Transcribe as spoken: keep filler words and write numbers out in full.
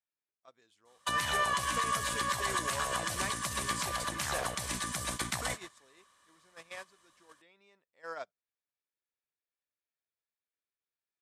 of Israel until the Six-Day War in nineteen sixty-seven. Previously, it was in the hands of the Jordanian Arabs.